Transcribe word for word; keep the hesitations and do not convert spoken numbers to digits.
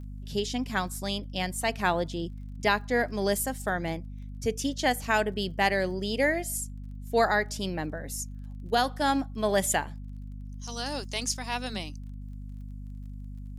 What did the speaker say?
education, counseling, and psychology, Doctor Melissa Furman, to teach us how to be better leaders for our team members. Welcome, Melissa. Hello, thanks for having me.